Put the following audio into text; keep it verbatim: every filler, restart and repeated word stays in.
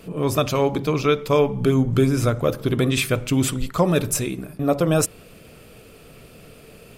oznaczałoby to, że to byłby zakład, który będzie świadczył usługi komercyjne. Natomiast